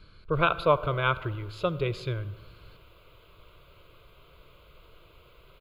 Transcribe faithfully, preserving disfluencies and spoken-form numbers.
Perhaps I'll come after you someday soon.